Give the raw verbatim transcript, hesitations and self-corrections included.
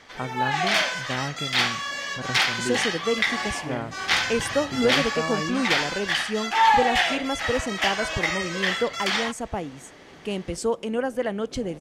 hablando, nada que me, me respondía. Hacer verificación. O sea, esto luego de que concluya ahí la revisión de las firmas presentadas por el movimiento Alianza País, que empezó en horas de la noche del